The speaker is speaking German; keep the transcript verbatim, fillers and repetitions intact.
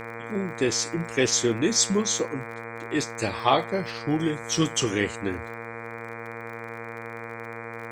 des Impressionismus und ist der Haager Schule zuzurechnen.